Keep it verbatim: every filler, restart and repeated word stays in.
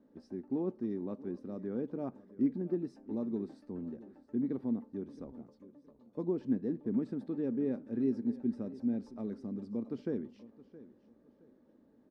kas ir kloti Latvijas radio ētrā iknedēļas Latgolas stuņģa. Pie mikrofona Juris Saukāns. Pagošu nedēļu pie mums studijā bija Riezeknes pilsētas mērs Aleksandrs Bartoševičs.